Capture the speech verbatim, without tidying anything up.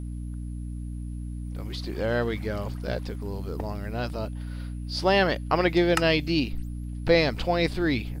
Don't be stupid. There we go. That took a little bit longer than I thought. Slam it. I'm going to give it an I D. Bam, twenty-three.